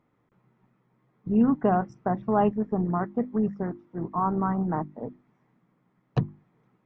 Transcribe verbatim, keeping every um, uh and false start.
YouGov specializes in market research through online methods.